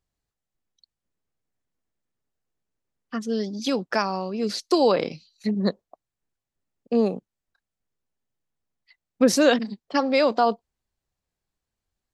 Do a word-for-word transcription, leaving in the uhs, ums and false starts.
它是又高又对，嗯，不是，它没有到